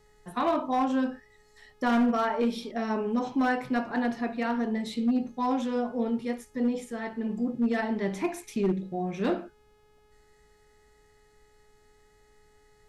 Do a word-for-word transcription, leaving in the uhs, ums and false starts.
Pharmabranche. Dann war ich ähm, nochmal knapp anderthalb Jahre in der Chemiebranche und jetzt bin ich seit einem guten Jahr in der Textilbranche.